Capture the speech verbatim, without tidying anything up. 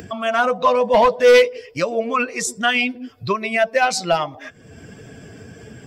মেনার গর্ব হতে ইয়াউমুল ইসনাইন দুনিয়াতে আসলাম।